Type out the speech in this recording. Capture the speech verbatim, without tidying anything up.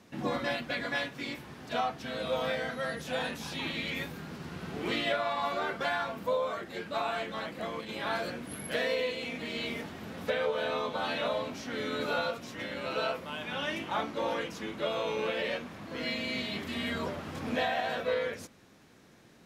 Poor man, beggar man, thief, doctor, lawyer, merchant, chief. We all are bound for goodbye, my Coney Island baby. Farewell, my own true love, true love, my honey. I'm going to go away and leave you, never.